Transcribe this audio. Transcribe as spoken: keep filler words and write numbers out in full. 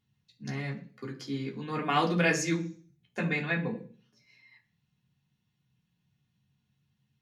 né, porque o normal do Brasil também não é bom.